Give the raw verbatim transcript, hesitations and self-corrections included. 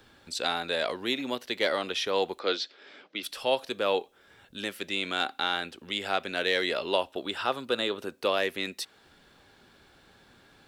And uh, I really wanted to get her on the show because we've talked about lymphedema and rehab in that area a lot, but we haven't been able to dive into